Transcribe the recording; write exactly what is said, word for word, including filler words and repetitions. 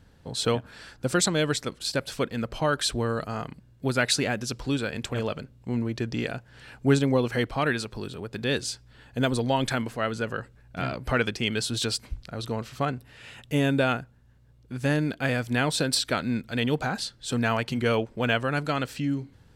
So yeah. the first time I ever st- stepped foot in the parks were um, was actually at Disapalooza in twenty eleven yep. when we did the uh, Wizarding World of Harry Potter Disapalooza with the Diz. And that was a long time before I was ever uh, yeah. part of the team. This was just, I was going for fun. And uh, then I have now since gotten an annual pass. So now I can go whenever. And I've gone a few